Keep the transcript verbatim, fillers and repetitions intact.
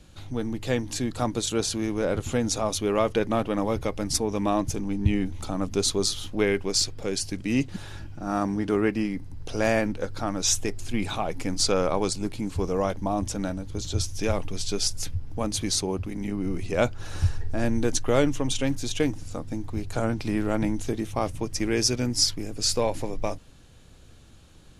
When we came to Campus Rus, we were at a friend's house. We arrived at night. When I woke up and saw the mountain, we knew kind of this was where it was supposed to be. Um, we'd already planned a kind of step three hike, and so I was looking for the right mountain, and it was just, yeah, it was just, once we saw it, we knew we were here. And it's grown from strength to strength. I think we're currently running thirty-five, forty residents. We have a staff of about